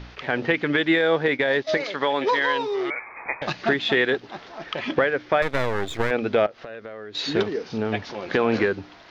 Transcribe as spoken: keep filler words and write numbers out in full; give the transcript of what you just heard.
I'm taking video. Hey guys, thanks for volunteering. Appreciate it. Right at five hours, right on the dot, five hours. So, you know, excellent. Feeling good.